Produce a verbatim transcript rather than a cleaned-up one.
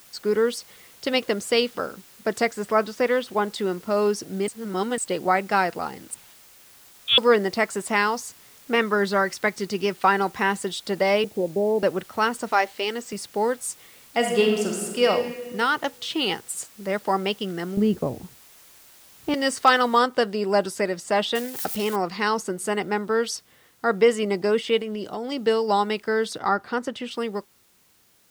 scooters to make them safer, but Texas legislators want to impose minimum statewide guidelines. Over in the Texas House, members are expected to give final passage today to a bill that would classify fantasy sports as games of skill, not of chance, therefore making them legal. In this final month of the legislative session, a panel of House and Senate members are busy negotiating the only bill lawmakers are constitutionally required